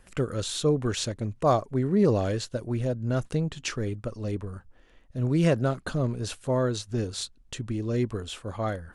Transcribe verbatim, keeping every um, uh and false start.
After a sober second thought, we realized that we had nothing to trade but labor, and we had not come as far as this to be laborers for hire.